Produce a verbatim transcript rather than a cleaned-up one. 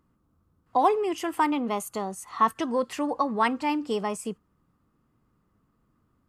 All mutual fund investors have to go through a one-time K Y C.